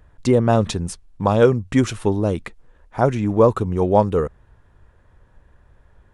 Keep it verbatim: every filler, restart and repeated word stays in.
Dear mountains, my own beautiful lake, how do you welcome your wanderer?